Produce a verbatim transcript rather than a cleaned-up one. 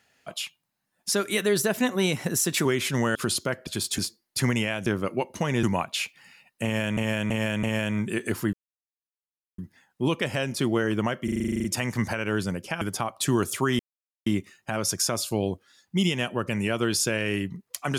much. So yeah, there's definitely a situation where perspective just too, too many ads. At what point is too much? And and and and if we look ahead to where there might be ten competitors in a category, the top two or three have a successful media network, and the others say, "I'm